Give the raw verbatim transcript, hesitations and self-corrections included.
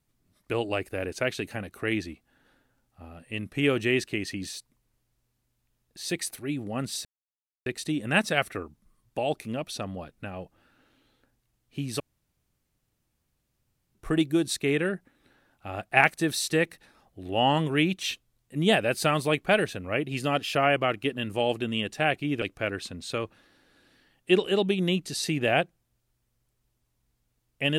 built like that. It's actually kind of crazy. Uh, in P O J's case, he's six three, one sixty, and that's after bulking up somewhat. Now, he's a pretty good skater, uh, active stick, long reach, and yeah, that sounds like Pettersson, right? He's not shy about getting involved in the attack either, like Pettersson. So it'll it'll be neat to see that.